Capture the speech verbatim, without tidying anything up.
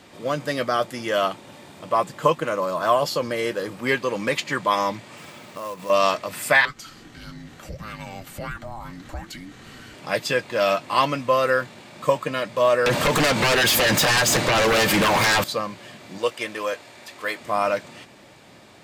one thing about the uh, about the coconut oil, I also made a weird little mixture bomb of uh, of fat and, and uh, fiber and protein. I took uh, almond butter, coconut butter. Coconut butter is fantastic, by the way. If you don't have some, look into it. It's a great product.